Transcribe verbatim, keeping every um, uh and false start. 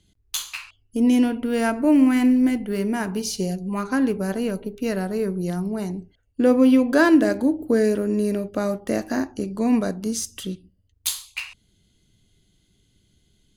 I nino dwe abongwen me dwe me abicel mwaka alip aryo ki pyera aryo wiye angwen, lobo Uganda gukwero nino pa Uteka i Gomba District.